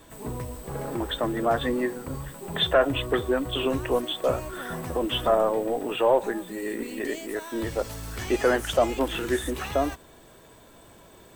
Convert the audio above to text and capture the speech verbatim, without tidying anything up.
Uma questão de imagem e de estarmos presentes junto onde está, onde está os jovens e, e, e a comunidade. E também prestamos um serviço importante.